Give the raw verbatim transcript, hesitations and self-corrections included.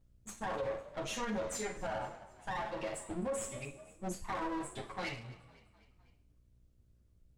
So, I'm sure that Tirtha fought against the Muslims whose power was declining.